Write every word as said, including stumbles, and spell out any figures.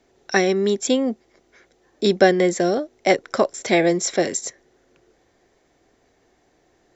I am meeting Ebenezer at Cox Terrace first